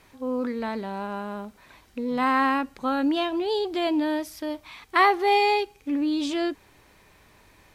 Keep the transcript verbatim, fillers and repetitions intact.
Oh là là, la première nuit des noces, avec lui je